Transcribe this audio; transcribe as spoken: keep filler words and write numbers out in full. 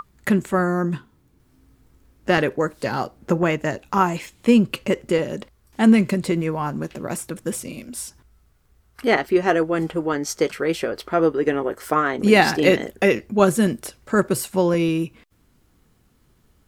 confirm that it worked out the way that I think it did, and then continue on with the rest of the seams. Yeah, if you had a one-to-one stitch ratio, it's probably going to look fine when yeah, you steam it. Yeah, it wasn't purposefully